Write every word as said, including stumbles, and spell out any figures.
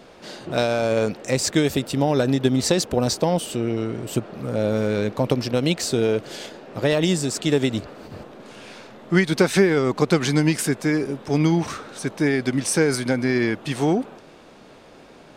Euh, est-ce que effectivement l'année deux mille seize, pour l'instant, ce, ce euh, Quantum Genomics euh, réalise ce qu'il avait dit? Oui, tout à fait. Quantum Genomics, c'était, pour nous, c'était deux mille seize, une année pivot.